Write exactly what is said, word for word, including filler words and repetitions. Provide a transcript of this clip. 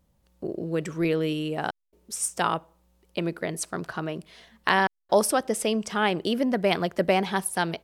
would really uh, stop immigrants from coming. Uh, also, at the same time, even the ban, like the ban has some